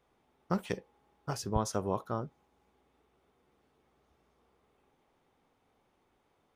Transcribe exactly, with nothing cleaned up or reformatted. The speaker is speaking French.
Ok. Ah, c'est bon à savoir quand même.